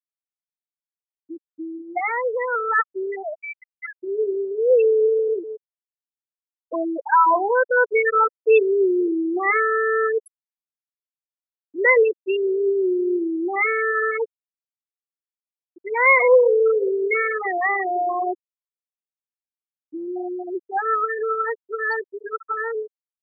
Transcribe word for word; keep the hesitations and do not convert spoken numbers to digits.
قل أعوذ برب الناس ملك الناس إله الناس من شر الوسواس الخناس